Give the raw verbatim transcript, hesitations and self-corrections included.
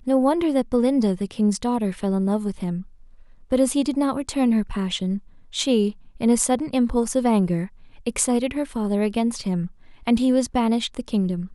No wonder that Belinda, the king's daughter, fell in love with him. But as he did not return her passion, she, in a sudden impulse of anger, excited her father against him, and he was banished the kingdom.